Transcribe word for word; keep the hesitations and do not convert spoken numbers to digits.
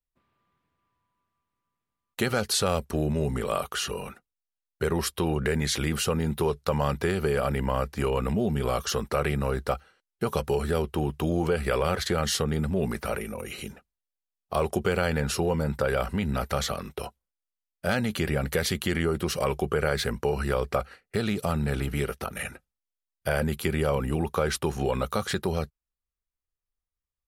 Kevät saapuu Muumilaaksoon perustuu Dennis Leavesonin tuottamaan T V-animaatioon Muumilaakson tarinoita, joka pohjautuu Tuve ja Lars Janssonin muumitarinoihin. Alkuperäinen suomentaja Minna Tasanto. Äänikirjan käsikirjoitus alkuperäisen pohjalta Heli Anneli Virtanen. Äänikirja on julkaistu vuonna kaksituhatta.